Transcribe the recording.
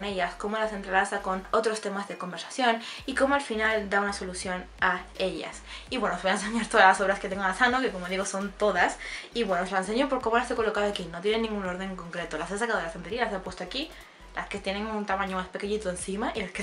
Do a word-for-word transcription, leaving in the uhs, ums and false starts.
ellas, cómo las entrelaza con otros temas de conversación y cómo al final da una solución a ellas. Y bueno, os voy a enseñar todas las obras que tengo en Asano, que como digo son todas, y bueno, os las enseño por cómo las he colocado aquí, no tienen ningún orden en concreto, las he sacado de la estantería, las he puesto aquí, las que tienen un tamaño más pequeñito encima y las que